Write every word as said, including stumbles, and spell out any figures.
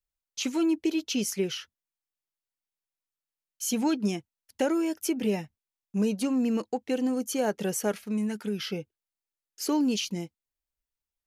чего не перечислишь. Сегодня второе октября. Мы идем мимо оперного театра с арфами на крыше. Солнечно.